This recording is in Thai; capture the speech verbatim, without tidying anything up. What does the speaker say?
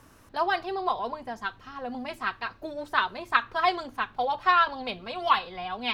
แล้ววันที่มึงบอกว่ามึงจะซักผ้าแล้วมึงไม่ซักอะกูอุตส่าห์ไม่ซักเพื่อให้มึงซักเพราะว่าผ้ามึงเหม็นไม่ไหวแล้วไง